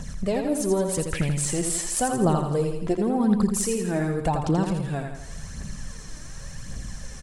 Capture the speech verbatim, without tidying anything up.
There was once a princess so lovely that no one could see her without loving her.